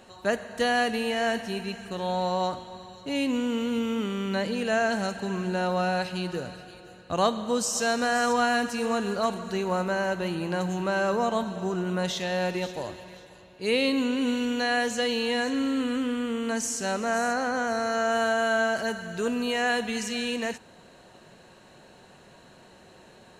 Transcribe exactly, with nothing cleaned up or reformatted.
فالتاليات ذكرا إن إلهكم لواحد رب السماوات والأرض وما بينهما ورب المشارق إنا زينا السماء الدنيا بزينة